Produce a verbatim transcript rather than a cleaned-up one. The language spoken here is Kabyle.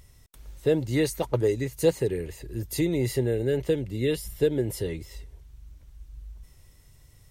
Tamedyazt taqbaylit d tatrart, d tin yesnernan tamedyazt tamencagt.